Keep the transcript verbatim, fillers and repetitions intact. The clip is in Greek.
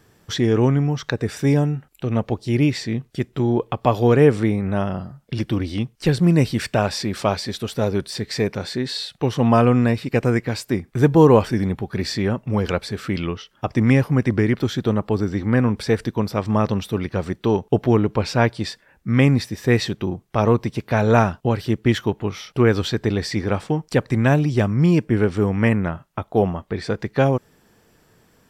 ο Ιερώνυμος κατευθείαν τον αποκηρύσει και του απαγορεύει να λειτουργεί, και ας μην έχει φτάσει η φάση στο στάδιο της εξέτασης, πόσο μάλλον να έχει καταδικαστεί. «Δεν μπορώ αυτή την υποκρισία», μου έγραψε φίλος. «Απ' τη μία έχουμε την περίπτωση των αποδεδειγμένων ψεύτικων θαυμάτων στο Λυκαβητό, όπου ο Λοπασάκης μένει στη θέση του, παρότι και καλά ο Αρχιεπίσκοπος του έδωσε τελεσίγραφο, και απ' την άλλη για μη επιβεβαιωμένα ακόμα περιστατικά